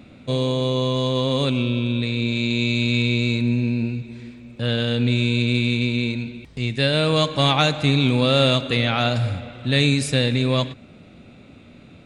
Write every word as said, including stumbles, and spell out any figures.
آمين. إذا وقعت الواقعة ليس لوقعها